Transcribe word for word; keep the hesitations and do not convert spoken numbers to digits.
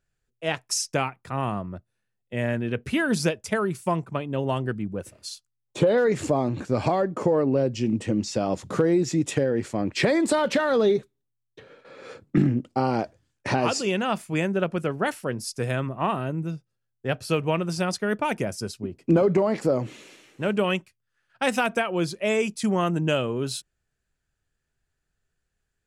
x dot com, and it appears that Terry Funk might no longer be with us. Terry Funk, the hardcore legend himself, crazy Terry Funk, Chainsaw Charlie. uh, has, Oddly enough, we ended up with a reference to him on the, the episode one of the Sound Scary podcast this week. No doink, though. No doink. I thought that was A, too on the nose.